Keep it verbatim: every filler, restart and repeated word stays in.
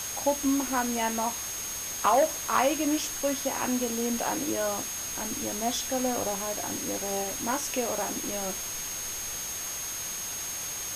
Gruppen haben ja noch auch eigene Sprüche angelehnt an ihr, an ihr Meschgerle oder halt an ihre Maske oder an ihr